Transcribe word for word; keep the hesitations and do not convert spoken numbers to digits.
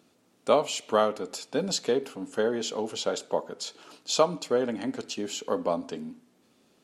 Doves sprouted, then escaped from various oversized pockets, some trailing handkerchiefs or bunting.